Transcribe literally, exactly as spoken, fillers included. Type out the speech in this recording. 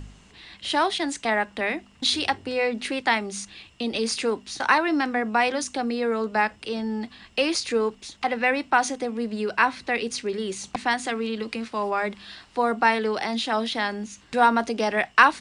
Xiaoxian's character, she appeared three times in Ace Troops. So I remember Bailu's cameo role back in Ace Troops had a very positive review after its release. Fans are really looking forward for Bailu and Xiaoxian's drama together after